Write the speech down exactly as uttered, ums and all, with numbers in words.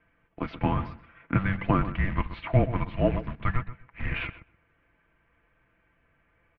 I suppose, and then play the game if it's twelve minutes long with them, dig it? Yes.